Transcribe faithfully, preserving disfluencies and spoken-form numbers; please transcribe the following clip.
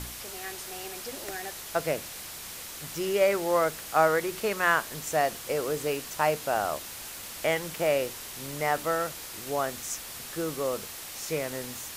man's name and didn't learn it. Okay. D A Rourke already came out and said it was a typo. N K never once Googled Shannon's